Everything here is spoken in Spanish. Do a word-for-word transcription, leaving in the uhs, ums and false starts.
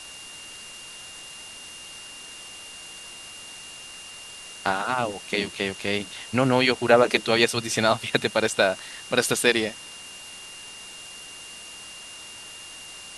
Ah, ok, ok, ok. No, no, yo juraba que tú habías audicionado, fíjate, para esta, para esta serie.